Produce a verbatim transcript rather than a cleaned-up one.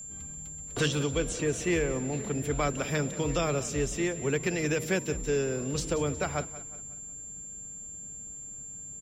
التجربات السياسية ممكن في بعض الأحيان تكون ظاهرة سياسية، ولكن إذا فاتت المستوى نتاعها